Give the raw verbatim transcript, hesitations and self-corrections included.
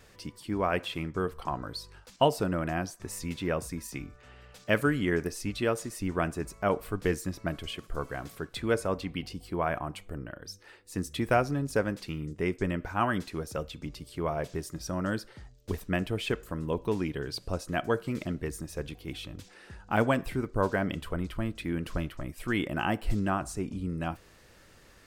T Q I Chamber of Commerce, also known as the C G L C C. Every year, the C G L C C runs its Out for Business mentorship program for two S L G B T Q I entrepreneurs. Since two thousand seventeen, they've been empowering two S L G B T Q I business owners with mentorship from local leaders, plus networking and business education. I went through the program in twenty twenty-two and twenty twenty-three, and I cannot say enough